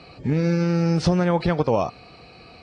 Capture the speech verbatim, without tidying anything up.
うーん、そんなに大きなことは